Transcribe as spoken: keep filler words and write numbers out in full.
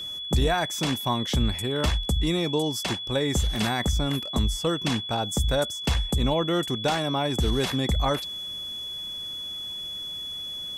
The accent function here enables to place an accent on certain pad steps in order to dynamize the rhythmic art.